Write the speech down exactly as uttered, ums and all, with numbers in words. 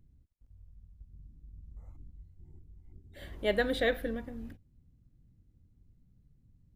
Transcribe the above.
يعني ده مش عيب في المكنة دي؟